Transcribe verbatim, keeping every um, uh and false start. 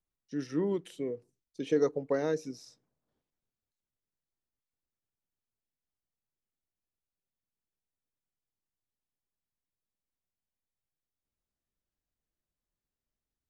Jujutsu. Você chega a acompanhar esses?